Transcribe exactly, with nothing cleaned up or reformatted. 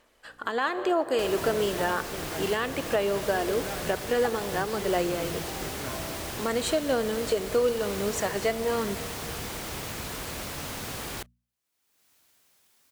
అలాంటి ఒక ఎలుక మీద ఇలాంటి ప్రయోగాలు ప్రప్రథమంగా మొదలయ్యాయి. మనుషుల్లోనూ జంతువుల్లోనూ సహజంగా